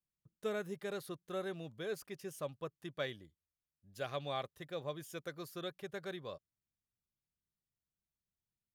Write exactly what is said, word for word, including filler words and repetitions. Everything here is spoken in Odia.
ଉତ୍ତରାଧିକାର ସୂତ୍ରରେ ମୁଁ ବେଶ୍ କିଛି ସମ୍ପତ୍ତି ପାଇଲି, ଯାହା ମୋ ଆର୍ଥିକ ଭବିଷ୍ୟତକୁ ସୁରକ୍ଷିତ କରିବ।